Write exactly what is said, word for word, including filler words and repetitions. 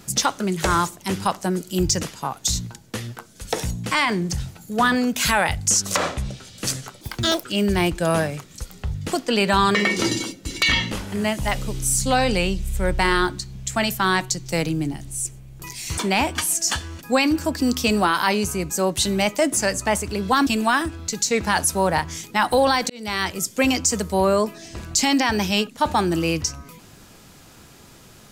Chop them in half and pop them into the pot. And one carrot. In they go. Put the lid on and let that cook slowly for about twenty-five to thirty minutes. Next, when cooking quinoa, I use the absorption method, so it's basically one quinoa to two parts water. Now, all I do now is bring it to the boil, turn down the heat, pop on the lid,